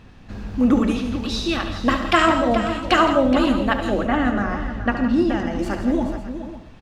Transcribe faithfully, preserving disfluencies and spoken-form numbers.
มึงดูดิไอ้เหี้ยนัดเก้าโมงเก้าโมงไม่เห็นนัดโผล่หน้ามานัดเป็นเหี้ยอะไรสัตว์ง่วง